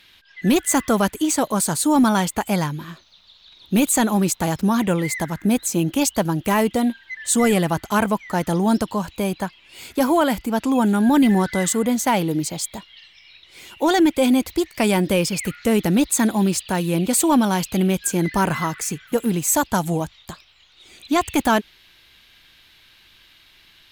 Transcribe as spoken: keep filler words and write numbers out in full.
Metsät ovat iso osa suomalaista elämää. Metsänomistajat mahdollistavat metsien kestävän käytön, suojelevat arvokkaita luontokohteita ja huolehtivat luonnon monimuotoisuuden säilymisestä. Olemme tehneet pitkäjänteisesti töitä metsänomistajien ja suomalaisten metsien parhaaksi jo yli sata vuotta. Jatketaan